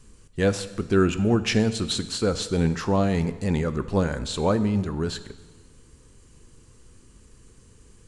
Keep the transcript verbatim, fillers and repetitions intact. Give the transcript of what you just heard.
Yes, but there is more chance of success than in trying any other plan, so I mean to risk it.